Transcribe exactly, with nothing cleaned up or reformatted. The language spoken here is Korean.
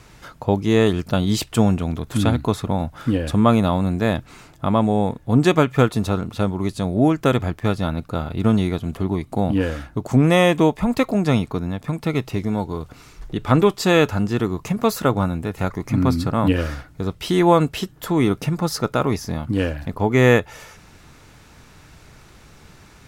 거기에 일단 이십조 원 정도 투자할 음. 것으로 예. 전망이 나오는데 아마 뭐 언제 발표할지는 잘, 잘 모르겠지만 오월 달에 발표하지 않을까 이런 얘기가 좀 돌고 있고 예. 국내에도 평택 공장이 있거든요. 평택의 대규모 그 이 반도체 단지를 그 캠퍼스라고 하는데 대학교 캠퍼스처럼 음. 예. 그래서 피원, 피투 이렇게 캠퍼스가 따로 있어요. 예. 거기에